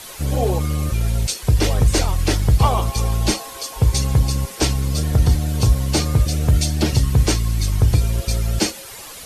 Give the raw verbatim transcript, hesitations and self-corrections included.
four, one time, uh.